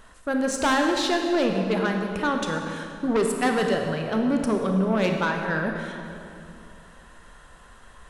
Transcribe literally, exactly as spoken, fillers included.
from the stylish young lady behind the counter, who was evidently a little annoyed by her,